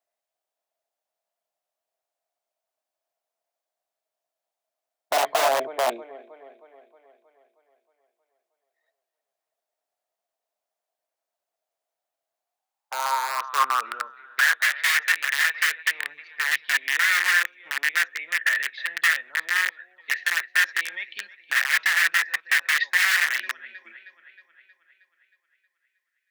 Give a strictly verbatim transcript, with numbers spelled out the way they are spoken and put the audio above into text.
बिल्कुल, हाँ, सही बोल रहे हो। यार ऐसे ऐसे बढ़िया सी एक्टिंग होनी होनी चाहिए और मूवी का सही में डायरेक्शन जो है ना वो ऐसा लगता है सही में कि बहुत ही ज़्यादा ऐसे प्रोफेशनल बनाई है मूवी।